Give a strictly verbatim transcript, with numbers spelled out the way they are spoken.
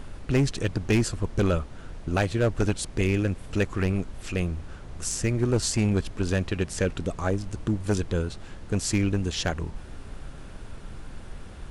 Placed at the base of a pillar, lighted up with its pale and flickering flame, the singular scene which presented itself to the eyes of the two visitors concealed in the shadow.